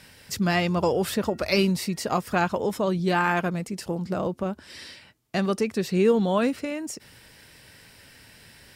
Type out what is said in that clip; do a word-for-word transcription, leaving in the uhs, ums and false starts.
iets mijmeren of zich opeens iets afvragen of al jaren met iets rondlopen. En wat ik dus heel mooi vind,